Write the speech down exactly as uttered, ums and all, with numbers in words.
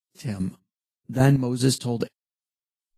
him. Then Moses told